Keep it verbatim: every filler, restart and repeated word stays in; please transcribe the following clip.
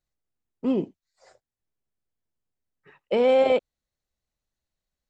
うん。えー、